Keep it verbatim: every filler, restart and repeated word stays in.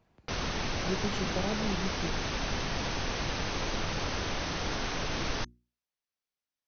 летучий корабль ютуб